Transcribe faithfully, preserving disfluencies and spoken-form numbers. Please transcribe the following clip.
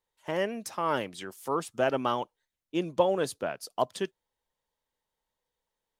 ten times your first bet amount in bonus bets, up to